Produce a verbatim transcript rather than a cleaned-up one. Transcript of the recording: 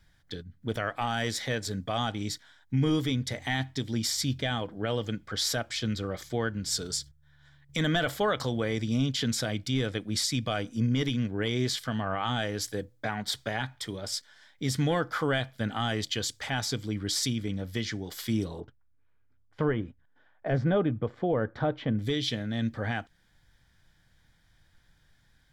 with our eyes, heads, and bodies moving to actively seek out relevant perceptions or affordances. In a metaphorical way, the ancients' idea that we see by emitting rays from our eyes that bounce back to us is more correct than eyes just passively receiving a visual field. Three, as noted before, touch and vision, and perhaps